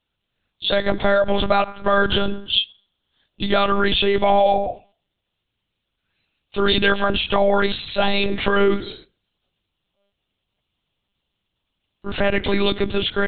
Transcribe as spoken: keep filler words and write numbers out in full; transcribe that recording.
Second parable is about virgins. You got to receive all. Three different stories, same truth. Prophetically look at the scripture.